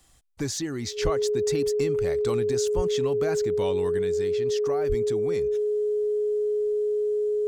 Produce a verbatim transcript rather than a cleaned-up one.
The series charts the tape's impact on a dysfunctional basketball organization striving to win.